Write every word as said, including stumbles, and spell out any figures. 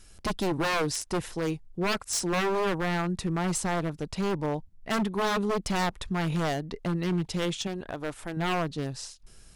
Dickie rose stiffly, walked slowly around to my side of the table, and gravely tapped my head in imitation of a phrenologist.